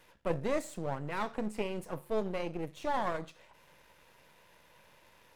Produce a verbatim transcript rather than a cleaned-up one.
But this one now contains a full negative charge,